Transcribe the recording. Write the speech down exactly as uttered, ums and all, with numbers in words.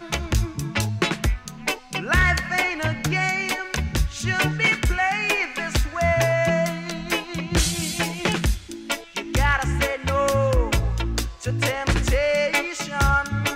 Life ain't a game, should be played this way. You gotta say no to temptation.